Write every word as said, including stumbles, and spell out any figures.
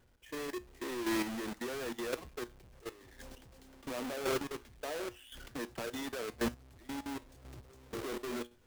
Sí, eh, y el día de ayer pues, eh, no han dado los resultados, está ahí la verdad, y los